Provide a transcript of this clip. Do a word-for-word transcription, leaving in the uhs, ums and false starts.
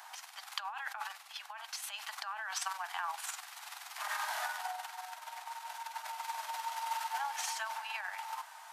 The daughter of a... He wanted to save the daughter of someone else. That was so weird.